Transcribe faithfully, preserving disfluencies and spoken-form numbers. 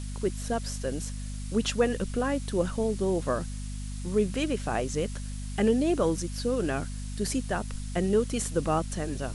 liquid substance which, when applied to a holdover, revivifies it and enables its owner to sit up and notice the bartender.